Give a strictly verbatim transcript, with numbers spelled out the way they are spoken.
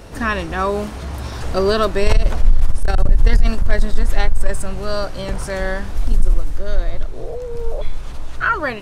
kind of know a little bit. So if there's any questions, just ask us and we'll answer. Needs to look good. Ooh, I'm ready.